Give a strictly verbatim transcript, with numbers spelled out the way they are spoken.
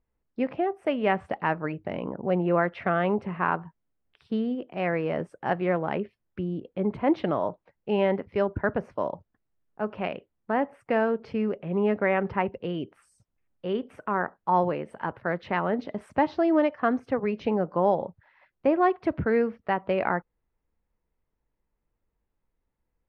You can't say yes to everything when you are trying to have key areas of your life be intentional and feel purposeful. Okay, let's go to Enneagram Type eights. Eights are always up for a challenge, especially when it comes to reaching a goal. They like to prove that they are